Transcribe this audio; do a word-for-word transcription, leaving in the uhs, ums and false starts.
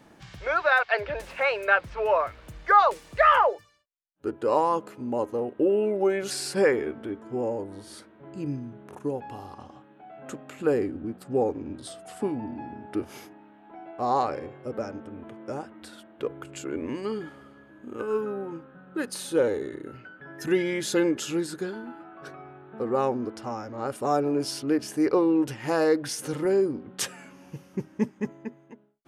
Move out and contain that swarm. Go! Go! The Dark Mother always said it was improper to play with one's food. I abandoned that doctrine, oh, let's say, three centuries ago. Around the time I finally slit the old hag's throat.